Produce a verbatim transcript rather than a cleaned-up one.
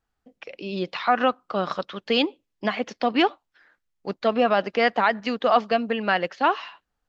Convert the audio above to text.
يتحرك خطوتين ناحية الطابية، والطابية بعد كده تعدي وتقف جنب الملك، صح؟